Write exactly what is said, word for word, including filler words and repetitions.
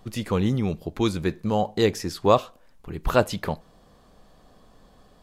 boutique en ligne où on propose vêtements et accessoires pour les pratiquants.